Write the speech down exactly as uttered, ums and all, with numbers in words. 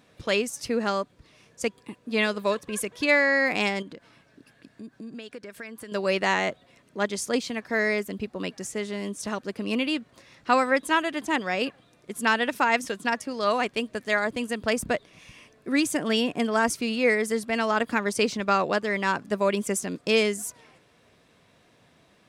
place to help, sec- you know, the votes be secure and m- make a difference in the way that legislation occurs and people make decisions to help the community. However, it's not at a ten, right? It's not at a five, so it's not too low. I think that there are things in place, but recently, in the last few years, there's been a lot of conversation about whether or not the voting system is